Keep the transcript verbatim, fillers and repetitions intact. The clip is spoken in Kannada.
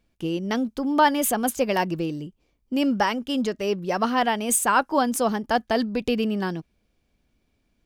ನಂಗ್ ತುಂಬಾನೇ ಸಮಸ್ಯೆಗಳಾಗಿವೆ ಇಲ್ಲಿ. ನಿಮ್ ಬ್ಯಾಂಕಿನ್ ಜೊತೆ ವ್ಯವಹಾರನೇ ಸಾಕು ಅನ್ಸೋ ಹಂತ ತಲ್ಪ್‌ಬಿಟಿದೀನಿ ನಾನು.